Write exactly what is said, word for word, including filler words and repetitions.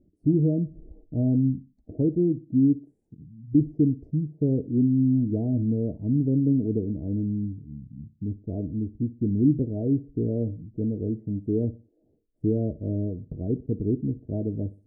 Zuhören. Ähm, heute geht es ein bisschen tiefer in ja, eine Anwendung oder in einen, ich möchte sagen, Industrie vier Punkt null Bereich, der generell schon sehr, sehr äh, breit vertreten ist, gerade was